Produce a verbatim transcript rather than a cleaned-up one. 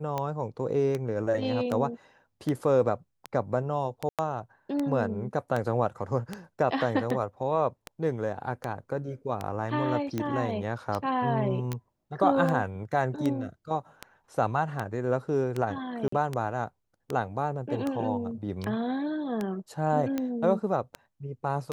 น้อยของตัวเองหรืออะไรอจริย่างเงี้ยครับงแต่ว่า prefer แบบกลับบ้านนอกเพราะว่าอืเหมือนกลับมต่างจังหวัดขอโทษกลับต่างจังหวัดเพราะว่าหนึ่งเลยอะอากาศก็ดีกว่าไร้ใช่มลพิษใช่อะไรอย่างเงี้ยครับใช่อืมแล้วก็คืออาหารการอืมกินอ่ะก็สามารถหาได้เลยแล้วคือหลังใช่คือบ้านบาสอ่ะหลังบ้านมันอืเป็นคลอมอืมอืมงอ่ะบิ่มอ่าใช่อืมอืแล้วก็คือมแบบมีปลา